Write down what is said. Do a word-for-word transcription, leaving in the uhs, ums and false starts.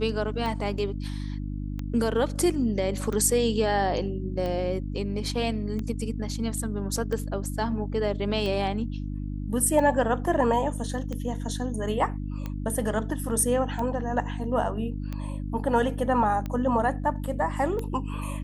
جربيها هتعجبك. جربتي ال- الفروسية، ال- النشان اللي انت بتيجي تنشيني مثلا بمسدس او السهم وكده، الرماية يعني؟ بصي انا جربت الرمايه وفشلت فيها فشل ذريع، بس جربت الفروسيه والحمد لله لا حلوه قوي. ممكن اقولك كده مع كل مرتب كده حلو